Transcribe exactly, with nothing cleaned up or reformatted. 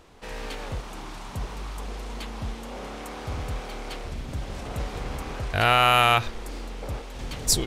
Ah. Zu